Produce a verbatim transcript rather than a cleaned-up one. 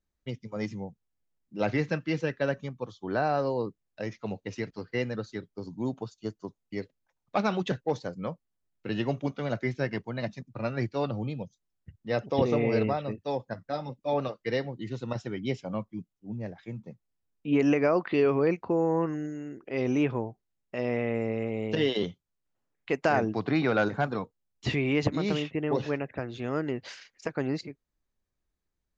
buenísimo, buenísimo. La fiesta empieza de cada quien por su lado, hay como que ciertos géneros, ciertos grupos, ciertos, ciertos... Pasan muchas cosas, ¿no? Pero llega un punto en la fiesta de que ponen a Chente Fernández y todos nos unimos. Ya todos somos Sí, hermanos, sí. todos cantamos, todos nos queremos, y eso se me hace belleza, ¿no? Que une a la gente. Y el legado que dejó él con el hijo, eh, Sí, ¿qué el tal? potrillo, el Alejandro. Sí, ese man Y también tiene pues buenas canciones. Estas canciones que